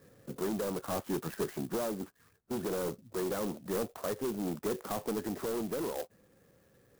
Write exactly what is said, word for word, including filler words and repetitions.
to bring down the cost of your prescription drugs, who's going to bring down, you know, prices and get costs under control in general.